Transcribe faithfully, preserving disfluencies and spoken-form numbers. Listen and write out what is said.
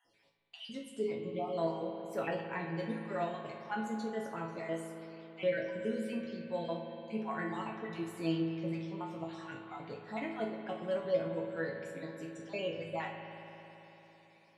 just didn't know. So I I'm the new girl that comes into this office. They're losing people. People are not producing because they came off of a hot market. Kind of like a little bit of what we're experiencing today is that